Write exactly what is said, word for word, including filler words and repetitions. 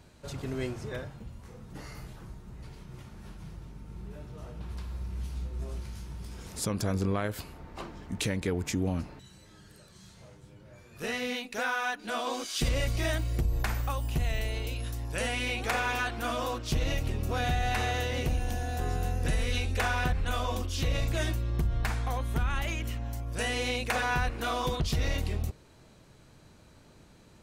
Chicken wings, yeah. Sometimes in life, you can't get what you want. They ain't got no chicken, okay. They ain't got no chicken way. They ain't got no chicken, alright. They ain't got no chicken.